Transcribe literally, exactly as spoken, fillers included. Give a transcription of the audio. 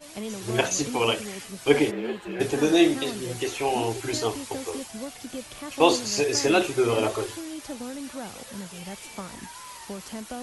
Merci pour la... Ok, je vais te donner une, une question plus simple pour toi. Je pense que c'est là que tu devrais la connaître.